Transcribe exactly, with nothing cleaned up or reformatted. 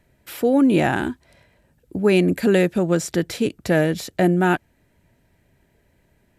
California, when Calliope was detected in March